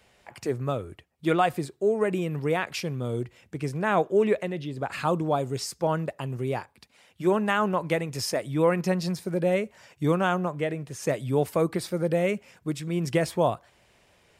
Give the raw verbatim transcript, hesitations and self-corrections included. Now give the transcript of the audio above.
active mode. Your life is already in reaction mode because now all your energy is about how do I respond and react. You're now not getting to set your intentions for the day. You're now not getting to set your focus for the day, which means guess what?